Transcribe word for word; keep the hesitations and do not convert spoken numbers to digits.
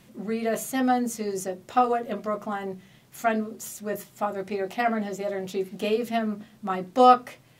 Rita Simmons, who's a poet in Brooklyn, friends with Father Peter Cameron, who's the editor-in-chief, gave him my book.